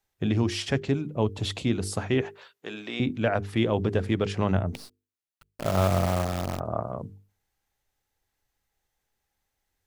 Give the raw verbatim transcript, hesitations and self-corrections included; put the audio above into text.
اللي هو الشكل أو التشكيل الصحيح اللي لعب فيه أو بدأ فيه برشلونة أمس. آه